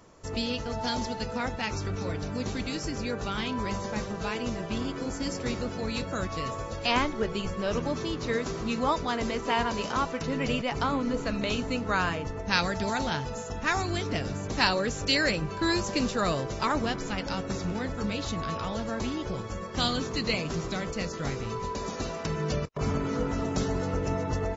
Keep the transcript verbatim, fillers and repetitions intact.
This vehicle comes with a Carfax report, which reduces your buying risk by providing the vehicle's history before you purchase. And with these notable features, you won't want to miss out on the opportunity to own this amazing ride. Power door locks, power windows, power steering, cruise control. Our website offers more information on all of our vehicles. Call us today to start test driving.